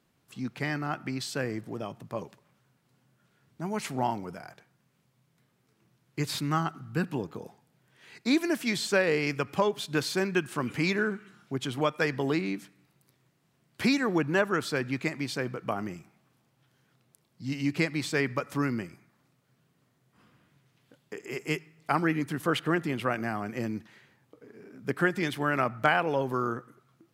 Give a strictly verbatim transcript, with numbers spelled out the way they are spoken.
You cannot be saved without the Pope. Now, what's wrong with that? It's not biblical. Even if you say the popes descended from Peter, which is what they believe, Peter would never have said, you can't be saved but by me. You, you can't be saved but through me. It, it, I'm reading through First Corinthians right now, and, and the Corinthians were in a battle over